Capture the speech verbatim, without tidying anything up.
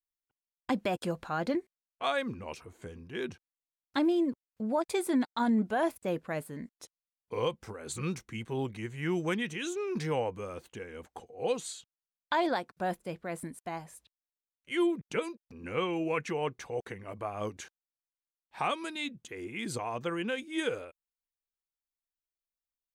I beg your pardon? I'm not offended. I mean, what is an unbirthday present? A present people give you when it isn't your birthday, of course. I like birthday presents best. You don't know what you're talking about. How many days are there in a year?